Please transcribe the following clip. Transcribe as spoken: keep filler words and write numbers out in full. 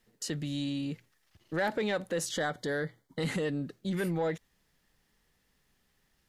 to be wrapping up this chapter and even more